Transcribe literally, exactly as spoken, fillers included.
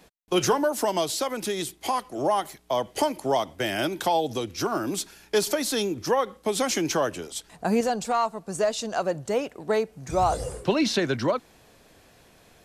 The drummer from a seventies punk rock, uh, punk rock band called The Germs is facing drug possession charges. Now he's on trial for possession of a date rape drug. Police say the drug